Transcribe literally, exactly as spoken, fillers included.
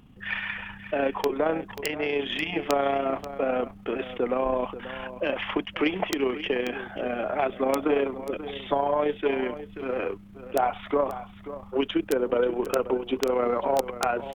کلا انرژی و به اصطلاح فوتپرینتی رو که از لحاظ سایز دستگاه وجود داره برای به وجود داره برای آب از